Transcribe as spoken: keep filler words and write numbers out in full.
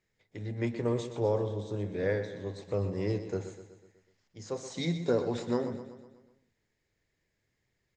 Ele meio que não explora os outros universos, os outros planetas, e só cita, ou se não,